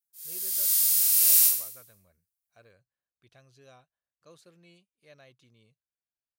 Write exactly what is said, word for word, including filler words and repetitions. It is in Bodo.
नैरोजा स्नि मायथाइयाव हाबा जादोंमोन आरो बिथांजोआ गावसोरनि एन आई टीनि